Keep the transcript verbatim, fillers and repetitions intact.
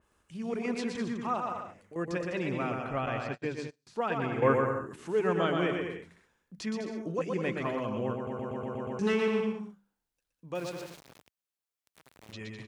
he would answer to hi, or to any loud cry such as fry me or fritter my wig, to what you may call a more name, but jig.